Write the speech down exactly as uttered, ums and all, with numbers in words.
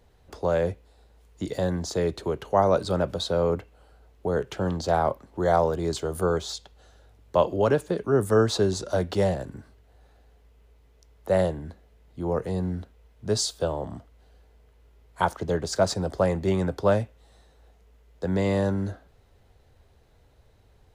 play, the end, say, to a Twilight Zone episode where it turns out reality is reversed. But what if it reverses again? Then you are in this film. After they're discussing the play and being in the play, the man